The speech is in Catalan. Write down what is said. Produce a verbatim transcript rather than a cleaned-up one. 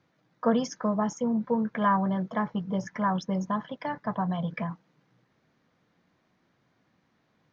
Corisco va ser un punt clau en el tràfic d'esclaus des d'Àfrica cap a Amèrica.